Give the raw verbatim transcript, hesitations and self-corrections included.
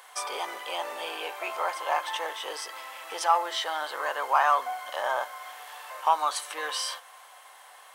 In, in the Greek Orthodox churches, he's always shown as a rather wild, uh, almost fierce